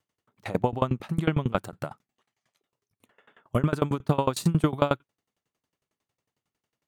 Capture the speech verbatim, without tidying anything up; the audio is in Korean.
대법원 판결문 같았다. 얼마 전부터 신조가